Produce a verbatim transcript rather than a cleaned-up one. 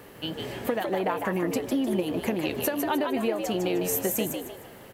for that late afternoon to evening commute. So on W V L T News this evening.